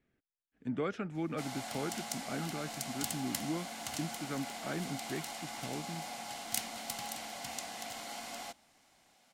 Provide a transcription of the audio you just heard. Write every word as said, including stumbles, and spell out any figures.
In Deutschland wurden also bis heute zum einunddreißigsten dritten null Uhr insgesamt einundsechzigtausend